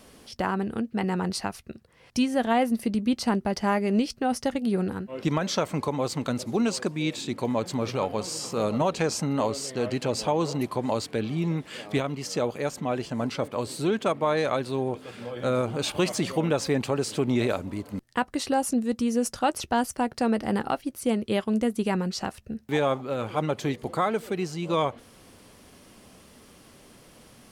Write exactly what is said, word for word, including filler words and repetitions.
Damen- und Männermannschaften. Diese reisen für die Beachhandballtage nicht nur aus der Region an. Die Mannschaften kommen aus dem ganzen Bundesgebiet. Die kommen auch zum Beispiel auch aus äh, Nordhessen, aus äh, Dittershausen, die kommen aus Berlin. Wir haben dieses Jahr auch erstmalig eine Mannschaft aus Sylt dabei. Also äh, es spricht sich rum, dass wir ein tolles Turnier hier anbieten. Abgeschlossen wird dieses trotz Spaßfaktor mit einer offiziellen Ehrung der Siegermannschaften. Wir äh, haben natürlich Pokale für die Sieger.